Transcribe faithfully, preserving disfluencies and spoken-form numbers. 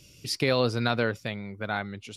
Scale is another thing that I'm interested